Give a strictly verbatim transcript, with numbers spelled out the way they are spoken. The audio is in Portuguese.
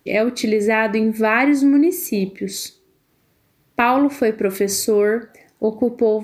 é utilizado em vários municípios. Paulo foi professor, ocupou